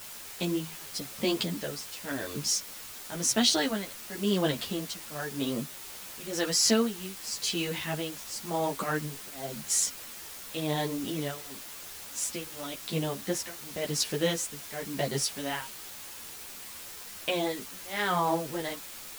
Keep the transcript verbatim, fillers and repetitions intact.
and you have to think in those terms. Um, especially when it, for me, when it came to gardening, because I was so used to having small garden beds and, you know, stating like, you know, this garden bed is for this, this garden bed is for that. And now when I'm